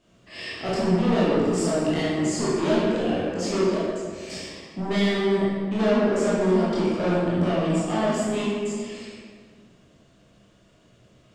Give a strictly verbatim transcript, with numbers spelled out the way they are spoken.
Att hon blir lite som en superhjälte där på slutet. Men jag hoppas att ni har tyckt om dagens avsnitt.